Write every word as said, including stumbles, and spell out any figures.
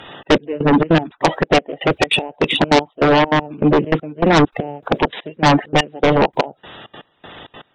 ir diezgan zināms, paskatieties iepriekšējā tikšanās, jo bija diezgan zināms, ka, ka tas iznāks bez rezultātu.